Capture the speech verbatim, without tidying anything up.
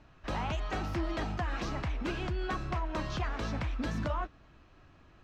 Эй, танцуй, Наташа, вина полна чаша, невзгод